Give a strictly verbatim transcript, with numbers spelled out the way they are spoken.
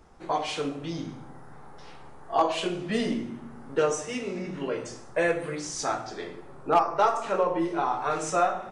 Option B. Option B. Does he leave late every Saturday? Now that cannot be our answer.